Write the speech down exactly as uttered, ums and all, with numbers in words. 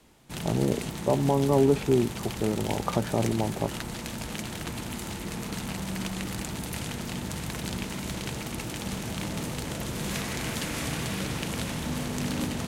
Hani ben mangalda şey çok severim abi, kaşarlı mantar.